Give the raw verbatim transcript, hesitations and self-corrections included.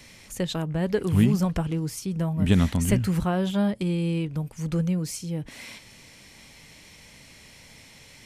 Serge Rabad, oui. Vous en parlez aussi dans Bien entendu. Cet ouvrage et donc vous donnez aussi...